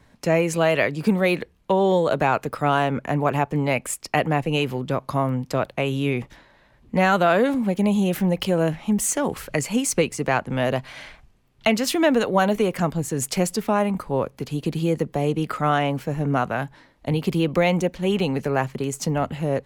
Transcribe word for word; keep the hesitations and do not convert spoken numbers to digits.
Days later. You can read all about the crime and what happened next at mapping evil dot com dot a u. Now, though, we're going to hear from the killer himself as he speaks about the murder. And just remember that one of the accomplices testified in court that he could hear the baby crying for her mother, and he could hear Brenda pleading with the Laffertys to not hurt